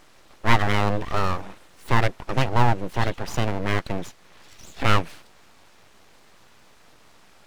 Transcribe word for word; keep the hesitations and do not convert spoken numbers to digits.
let alone uh, thirty, I think more than thirty percent of Americans have